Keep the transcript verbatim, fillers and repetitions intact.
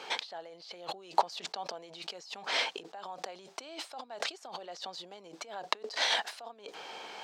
Charlène Cheyrou est consultante en éducation et parentalité, formatrice en relations humaines et thérapeute formée